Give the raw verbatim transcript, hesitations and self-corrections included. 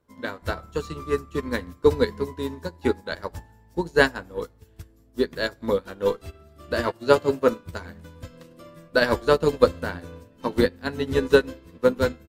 đào tạo cho sinh viên chuyên ngành công nghệ thông tin các trường Đại học Quốc gia Hà Nội, Viện Đại học Mở Hà Nội, Đại học Giao thông Vận tải, Đại học Giao thông Vận tải, Học viện An ninh Nhân dân, vân vân.